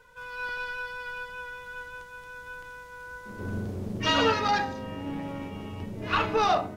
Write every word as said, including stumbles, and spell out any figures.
عفو